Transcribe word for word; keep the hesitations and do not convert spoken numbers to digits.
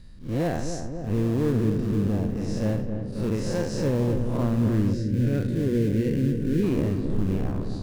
Yes, they were with that, they said. So they set sail on breeze. Got to they didn't agree as to the house.